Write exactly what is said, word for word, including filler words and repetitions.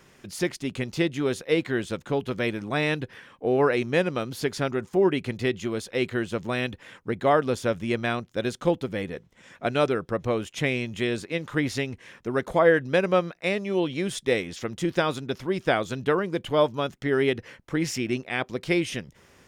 sixty contiguous acres of cultivated land, or a minimum six hundred forty contiguous acres of land, regardless of the amount that is cultivated. Another proposed change is increasing the required minimum annual use days from two thousand to three thousand during the twelve-month period preceding application.